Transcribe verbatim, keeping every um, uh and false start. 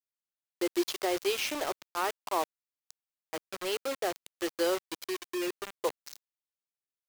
The digitization of hard copies has enabled us to preserve deteriorating books.